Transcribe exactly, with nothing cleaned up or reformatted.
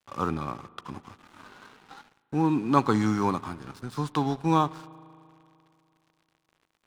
あるなとかなんかをなんか言うような感じなんですね。そうすると僕が